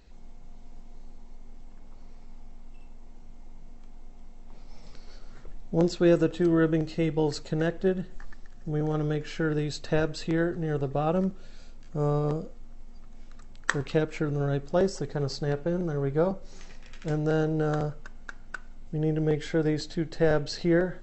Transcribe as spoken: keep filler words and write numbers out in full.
Once we have the two ribbon cables connected, we want to make sure these tabs here near the bottom uh, are captured in the right place. They kind of snap in. There we go. And then uh, we need to make sure these two tabs here